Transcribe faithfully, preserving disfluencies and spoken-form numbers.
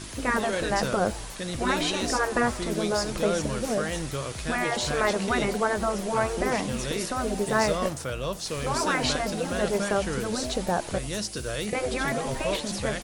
gathered from that book why she had gone back to the lone place in the woods, where she might have wedded one of those warring barons who sorely desired her, or why she had yielded herself to the witch of that place, and endured with patience her